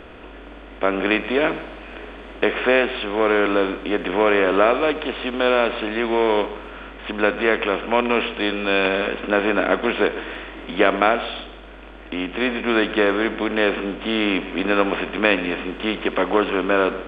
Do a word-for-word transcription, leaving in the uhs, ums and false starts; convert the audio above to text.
Παγκρίτια, εχθές για τη Βόρεια Ελλάδα και σήμερα σε λίγο στην πλατεία Κλαθμόνος στην, στην Αθήνα. Ακούστε, για μας η τρίτη του Δεκέμβρη, που είναι εθνική, είναι νομοθετημένη εθνική και παγκόσμια μέρα